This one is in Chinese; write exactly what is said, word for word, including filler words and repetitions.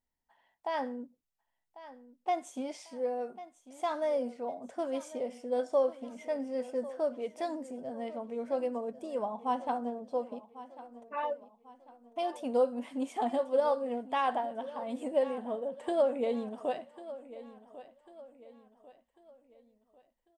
但但其实像那种特别写实的作品，甚至是特别正经的那种，比如说给某个帝王画像那种作品，它它有挺多你想象不到的那种大胆的含义在里头的，特别隐晦。